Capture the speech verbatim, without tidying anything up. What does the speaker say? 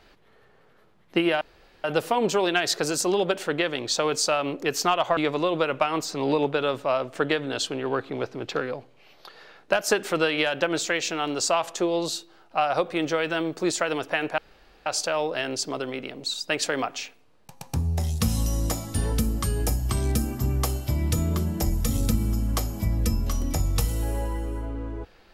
The, uh, the foam's really nice because it's a little bit forgiving. So it's, um, it's not a hard, you have a little bit of bounce and a little bit of uh, forgiveness when you're working with the material. That's it for the uh, demonstration on the soft tools. I uh, hope you enjoy them. Please try them with Pan Pastel and some other mediums. Thanks very much.